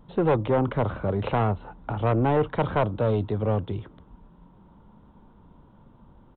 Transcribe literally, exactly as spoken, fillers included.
Swyddogion carchar I lladd a rhannau'r carchardau I difrodi.